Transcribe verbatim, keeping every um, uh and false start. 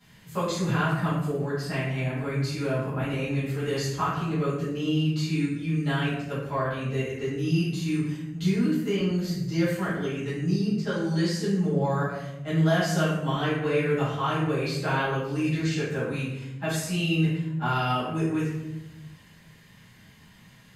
folks who have come forward saying, hey, I'm going to uh, put my name in for this, talking about the need to unite the party, the, the need to do things differently, the need to listen more and less of my way or the highway style of leadership that we have seen uh, with, with